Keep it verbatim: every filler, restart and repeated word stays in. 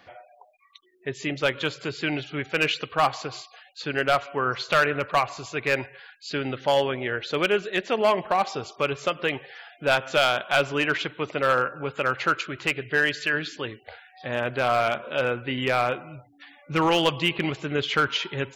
It seems like just as soon as we finish the process, soon enough we're starting the process again soon the following year. So it is, it's a long process, but it's something that uh, as leadership within our within our church, we take it very seriously. And uh, uh, the uh, the role of deacon within this church, it's